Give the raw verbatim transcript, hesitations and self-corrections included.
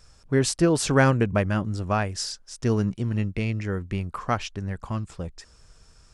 We are still surrounded by mountains of ice, still in imminent danger of being crushed in their conflict.